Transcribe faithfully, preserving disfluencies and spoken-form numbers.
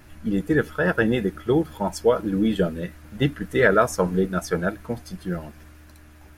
Il était le frère aîné de Claude-François Louis Jeannet, député à l'Assemblée nationale constituante.